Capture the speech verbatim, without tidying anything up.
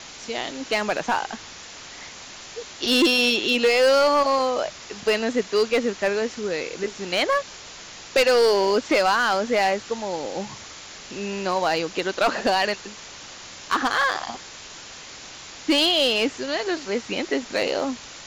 queda embarazada. Y, y luego, bueno, se tuvo que hacer cargo de su, de su nena, pero se va, o sea, es como, no va, yo quiero trabajar. Ajá, sí, es uno de los recientes, creo.